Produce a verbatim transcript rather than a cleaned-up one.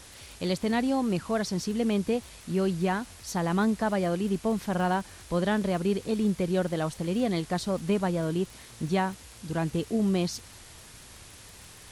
El escenario mejora sensiblemente y hoy ya Salamanca, Valladolid y Ponferrada podrán reabrir el interior de la hostelería. En el caso de Valladolid, ya durante un mes